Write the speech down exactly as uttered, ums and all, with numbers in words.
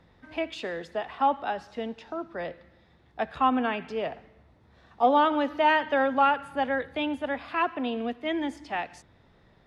pictures that help us to interpret a common idea. Along with that, there are lots that are things that are happening within this text